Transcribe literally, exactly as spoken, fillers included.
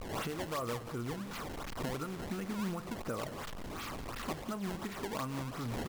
şeyle bağdaştırdım. Oradan üstündeki bir motif de var. Aslında bu motif çok anlamsız.